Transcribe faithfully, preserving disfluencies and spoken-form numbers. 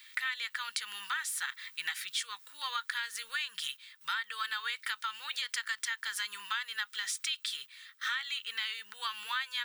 Serikali ya kaunti ya Mombasa inafichua kuwa wakazi wengi bado wanaweka pamoja takataka za nyumbani na plastiki, hali inayoibua mwanya